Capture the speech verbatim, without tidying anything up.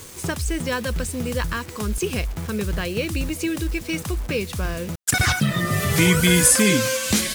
सबसे ज्यादा पसंदीदा ऐप कौन सी है, हमें बताइए बीबीसी उर्दू के फेसबुक पेज पर। बीबीसी